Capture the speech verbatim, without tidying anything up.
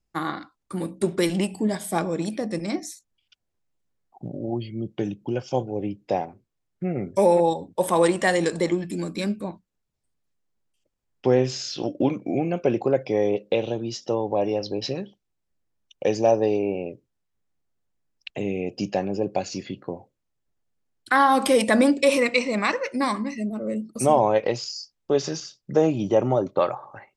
Ah, como tu película favorita tenés Uy, mi película favorita. Hmm, o, o favorita del, del último tiempo. Pues un- una película que he revisto varias veces es la de eh, Titanes del Pacífico. Ah, ok, también es de, es de Marvel. No, no es de Marvel, ¿o sí? No, es, pues es de Guillermo del Toro.